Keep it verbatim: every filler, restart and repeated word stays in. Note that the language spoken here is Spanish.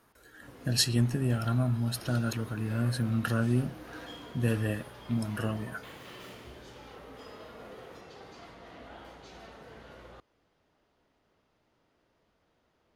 El siguiente diagrama muestra a las localidades en un radio de de Monrovia.